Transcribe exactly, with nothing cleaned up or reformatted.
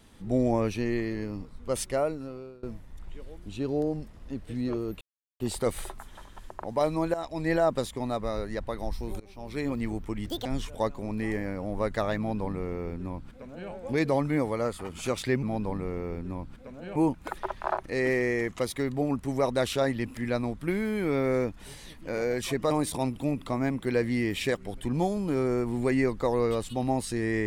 Bon, euh, j'ai Pascal, euh, Jérôme. Jérôme et puis euh, Christophe. Bon, bah, on, est là, on est là parce qu'il n'y bah, a pas grand-chose de changé au niveau politique. Hein. Je crois qu'on est, on va carrément dans le... Dans, dans le mur. Oui, dans le mur, voilà. Je cherche les mots dans le... Dans, dans le mur. Oh. Et parce que bon, le pouvoir d'achat, il n'est plus là non plus. Euh, euh, je ne sais pas, ils se rendent compte quand même que la vie est chère pour tout le monde. Euh, vous voyez encore à ce moment, c'est...